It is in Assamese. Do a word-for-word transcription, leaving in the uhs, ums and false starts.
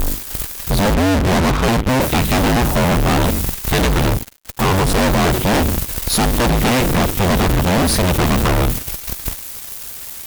যদি ব্যৱসায়টো একেবাৰে সৰল হয় তেনেহ'লে কৰ্মচাৰীগৰাকীয়ে ছাত্ৰকেইটাই ব্যক্তিগতভাৱেও চিনি পাব পাৰে।